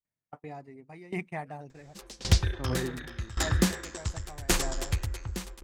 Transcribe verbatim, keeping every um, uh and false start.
पे आ जाइए भैया, ये क्या डाल रहे हैं?